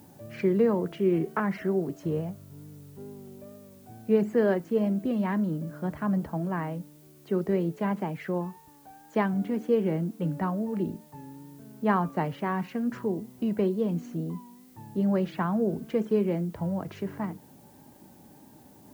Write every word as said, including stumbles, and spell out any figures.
十六至二十五节。约瑟见便雅悯和他们同来，就对家宰说：将这些人领到屋里，要宰杀牲畜，预备宴席，因为晌午这些人同我吃饭。